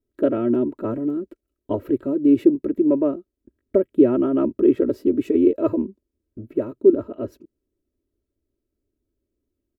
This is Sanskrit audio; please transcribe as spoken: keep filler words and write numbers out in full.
कराणां कारणात् आफ्रिकादेशं प्रति मम ट्रक् यानानां प्रेषणस्य विषये अहं व्याकुलः अस्मि।